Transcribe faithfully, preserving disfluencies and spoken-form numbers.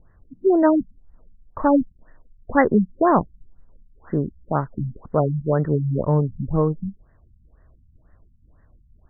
You know, quite, quite well, she Flossie exclaimed, wondering her own composure.